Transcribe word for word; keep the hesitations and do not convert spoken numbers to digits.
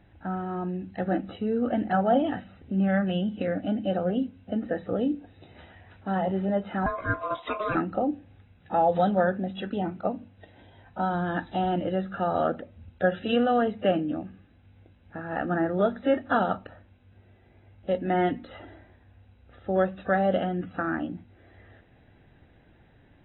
Um, I went to an L Y S near me here in Italy, in Sicily. Uh, it is in a town called Mister Bianco, all one word, Mister Bianco, uh, and it is called Perfilo Esteño. Uh, when I looked it up, it meant for thread and sign.